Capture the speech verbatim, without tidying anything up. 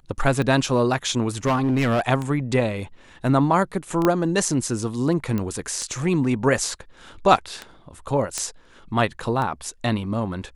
The presidential election was drawing nearer every day, and the market for reminiscences of Lincoln was extremely brisk, but, of course, might collapse any moment.